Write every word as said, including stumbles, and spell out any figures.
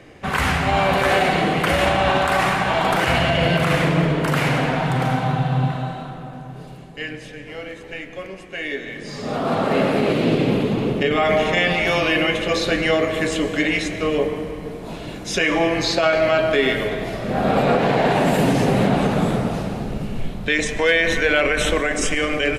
El Señor esté con ustedes. Evangelio de nuestro Señor Jesucristo según San Mateo. Después de la resurrección del